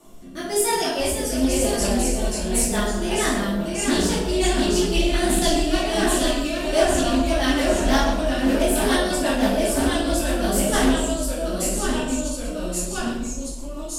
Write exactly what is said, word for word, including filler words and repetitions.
A pesar de que estos efectos están degradando, ni siquiera han salido a casa, pero sin que van a lado, están los verdaderos, los verdaderos,